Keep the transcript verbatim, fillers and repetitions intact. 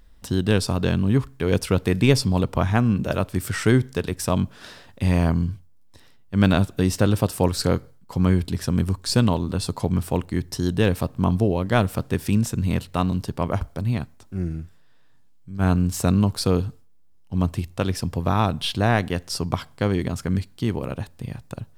tidigare så hade jag nog gjort det. Och jag tror att det är det som håller på att hända. Att vi förskjuter liksom... Eh, jag menar, att istället för att folk ska komma ut liksom i vuxen ålder så kommer folk ut tidigare för att man vågar. För att det finns en helt annan typ av öppenhet. Mm. Men sen också... Om man tittar liksom på världsläget så backar vi ju ganska mycket i våra rättigheter.